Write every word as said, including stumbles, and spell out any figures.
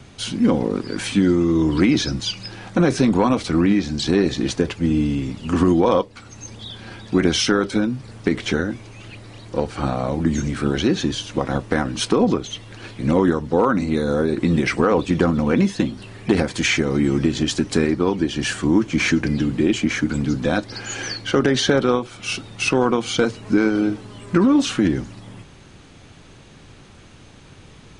You know, a few reasons. And I think one of the reasons is, is that we grew up with a certain picture of how the universe is. It's what our parents told us. You know, you're born here in this world, you don't know anything. They have to show you, this is the table, this is food, you shouldn't do this, you shouldn't do that. So they set off, sort of set the, the rules for you.